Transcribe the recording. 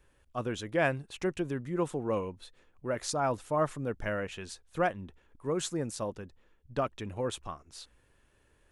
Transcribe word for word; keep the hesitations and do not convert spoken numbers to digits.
Others again, stripped of their beautiful robes, were exiled far from their parishes, threatened, grossly insulted, ducked in horse ponds.